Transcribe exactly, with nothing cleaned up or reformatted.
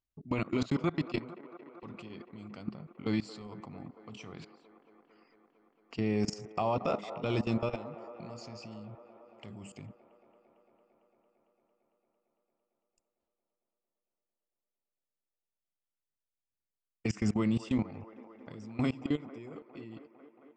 Bueno, lo estoy repitiendo porque me encanta. Lo he visto como ocho veces. Que es Avatar, la leyenda de Aang. No sé si te guste. Es que es buenísimo. Es muy divertido y